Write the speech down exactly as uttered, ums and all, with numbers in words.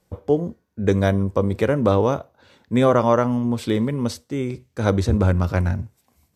tepung dengan pemikiran bahwa ini orang-orang muslimin mesti kehabisan bahan makanan.